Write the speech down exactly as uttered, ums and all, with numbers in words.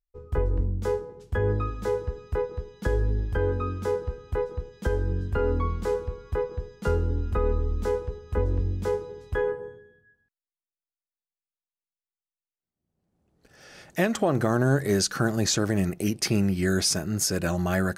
Antoine Garner is currently serving an eighteen-year sentence at Elmira